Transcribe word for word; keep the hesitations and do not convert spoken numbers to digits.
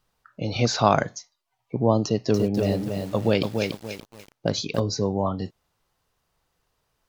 In his heart, he wanted to remain awake, but he also wanted